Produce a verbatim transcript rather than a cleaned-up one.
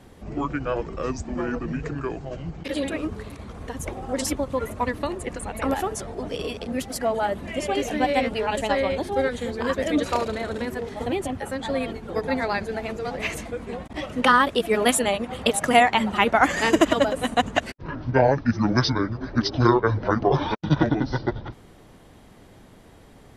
working out as the way that we can go home. What are you doing? That's all. We're just able to pull this on our phones. It does not say on that. On our phones, it, we were supposed to go uh, this way, this way, but then we were on a train that was going this way. We're going to this way, so we just followed the man. The man said, the man said, essentially, we're putting our lives in the hands of others. God, if you're listening, it's Claire and Piper. And help us. God, if you're listening, it's Claire and Piper. Help us.